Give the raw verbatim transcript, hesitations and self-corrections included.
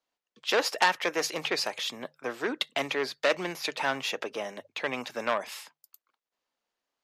Just after this intersection, the route enters Bedminster Township again, turning to the north.